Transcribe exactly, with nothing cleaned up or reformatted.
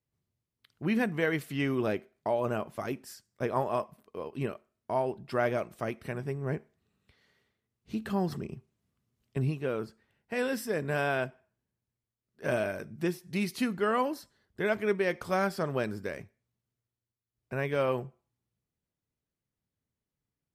we've had very few like all and out fights, like all out, you know, all drag out fight kind of thing, right? He calls me and he goes, "Hey, listen, uh, uh, this these two girls, they're not going to be at class on Wednesday." And I go,